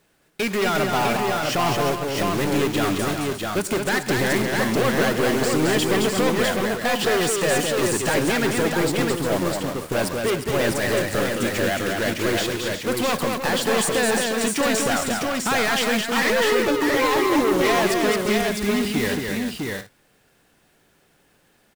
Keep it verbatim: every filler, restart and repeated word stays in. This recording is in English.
Adriana Bauer, Sean Holt, and Lydia Johnson. Let's get back to hearing from more graduating seniors from the program. Ashley Estes is a dynamic vocalist and performer who has big plans ahead for her future after graduation. Let's welcome Ashley Estes to Joy Sound. Hi, Ashley. Hi, Ashley. Yeah, it's great to be here.